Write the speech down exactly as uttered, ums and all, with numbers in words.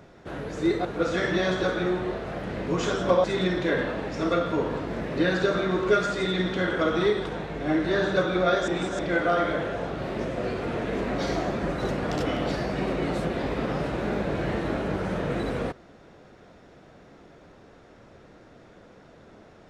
Sri President J S W Bhushan Power Steel Limited, Sambalpur, J S W Utkal Steel Limited, Pradeep, and J S W I Steel Limited, Raigad.